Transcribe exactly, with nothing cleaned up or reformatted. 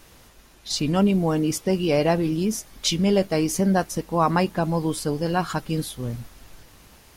Sinonimoen hiztegia erabiliz, tximeleta izendatzeko hamaika modu zeudela jakin zuen.